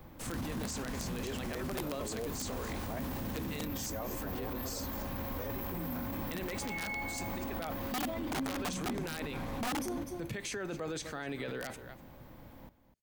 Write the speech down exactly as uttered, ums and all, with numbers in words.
forgiveness and reconciliation. Like, everybody loves a good story that ends with forgiveness. And it makes me happy just to think about brothers reuniting. The picture of the brothers crying together after.